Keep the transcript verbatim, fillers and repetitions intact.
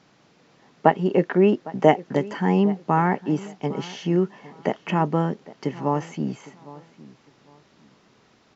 but he agreed that the time bar is an issue that troubles divorcees